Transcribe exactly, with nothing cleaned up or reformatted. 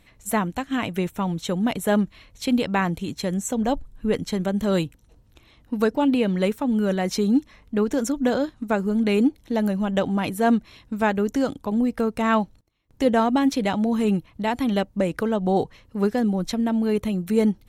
giảm tác hại về phòng chống mại dâm trên địa bàn thị trấn Sông Đốc, huyện Trần Văn Thời. Với quan điểm lấy phòng ngừa là chính, đối tượng giúp đỡ và hướng đến là người hoạt động mại dâm và đối tượng có nguy cơ cao. Từ đó, Ban chỉ đạo mô hình đã thành lập bảy câu lạc bộ với gần một trăm năm mươi thành viên